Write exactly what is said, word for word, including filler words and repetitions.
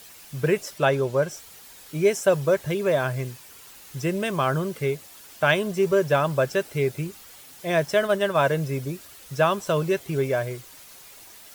Bridge flyovers इहे सभु बि ठही विया आहिनि जिन में माण्हुनि खे टाइम जी बि जाम बचत थिए थी ऐं अचण वञण वारनि जी बि जाम सहूलियत थी वई आहे।